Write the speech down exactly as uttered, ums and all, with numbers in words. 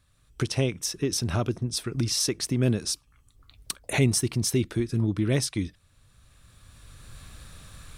protect its inhabitants for at least sixty minutes. Hence, they can stay put and will be rescued.